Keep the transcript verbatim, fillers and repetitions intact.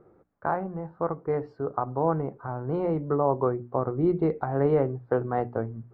Kaj ne forgesu aboni al niaj blogoj por vidi aliajn filmetojn.